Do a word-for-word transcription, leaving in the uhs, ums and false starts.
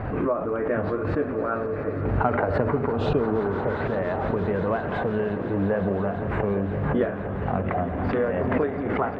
right the way down with a simple Allen key. Okay, so if we put a silver across there, we'll be at the absolute level that through. Yeah. Okay. So yeah, completely flat